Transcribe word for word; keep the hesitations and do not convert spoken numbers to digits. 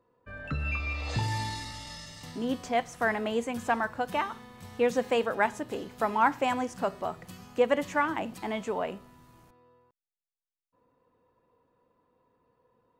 Need tips for an amazing summer cookout? Here's a favorite recipe from our family's cookbook. Give it a try and enjoy.